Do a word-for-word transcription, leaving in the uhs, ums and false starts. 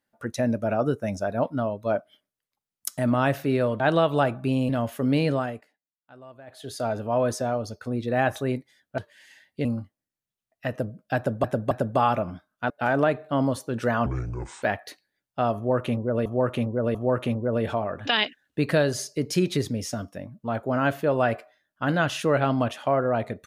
pretend about other things I don't know. But in my field, I love like being, you know, for me, like I love exercise. I've always said I was a collegiate athlete, but in, at the at the at the at the bottom, I, I like almost the drowning effect of working really, working really, working really hard, right. Because it teaches me something. Like when I feel like I'm not sure how much harder I could